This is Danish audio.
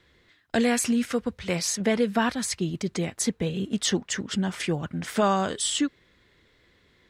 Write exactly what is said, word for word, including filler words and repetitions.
Og lad os lige få på plads, hvad det var, der skete der tilbage i to tusind og fjorten. For syv